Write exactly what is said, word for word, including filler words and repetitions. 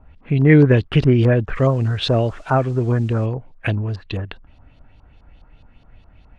He knew that Kitty had thrown herself out of the window and was dead.